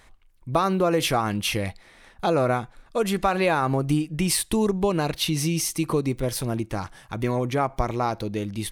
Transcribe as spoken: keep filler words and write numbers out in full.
Bando alle ciance. Allora, oggi parliamo di disturbo narcisistico di personalità. Abbiamo già parlato del disturbo